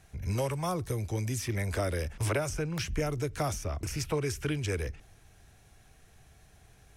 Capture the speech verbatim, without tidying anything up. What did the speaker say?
Normal că în condițiile în care vrea să nu-și piardă casa, există o restrângere.